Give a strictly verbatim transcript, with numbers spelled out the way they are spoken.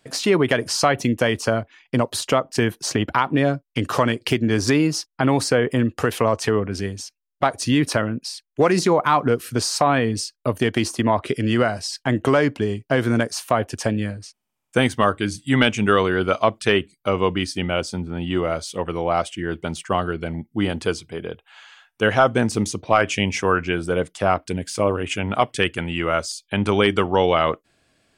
Next year, we get exciting data in obstructive sleep apnea, in chronic kidney disease, and also in peripheral arterial disease. Back to you, Terence. What is your outlook for the size of the obesity market in the U S and globally over the next five to ten years? Thanks, Mark. As you mentioned earlier, the uptake of obesity medicines in the U S over the last year has been stronger than we anticipated. There have been some supply chain shortages that have capped an acceleration uptake in the U S and delayed the rollout